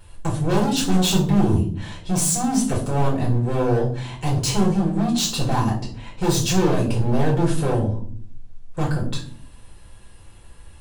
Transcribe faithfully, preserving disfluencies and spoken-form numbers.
Of which one should be, he sees the form and role, and till he reach to that, his joy can ne'er be full. Ruckert.